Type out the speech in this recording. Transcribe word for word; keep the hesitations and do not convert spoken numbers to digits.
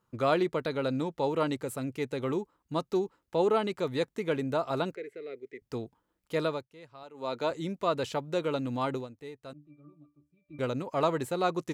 ಗಾಳಿಪಟಗಳನ್ನು ಪೌರಾಣಿಕ ಸಂಕೇತಗಳು ಮತ್ತು ಪೌರಾಣಿಕ ವ್ಯಕ್ತಿಗಳಿಂದ ಅಲಂಕರಿಸಲಾಗುತ್ತಿತ್ತು, ಕೆಲವಕ್ಕೆ ಹಾರುವಾಗ ಇಂಪಾದ ಶಬ್ದಗಳನ್ನು ಮಾಡುವಂತೆ ತಂತಿಗಳು ಮತ್ತು ಸೀಟಿಗಳನ್ನು ಅಳವಡಿಸಲಾಗುತ್ತಿತ್ತು.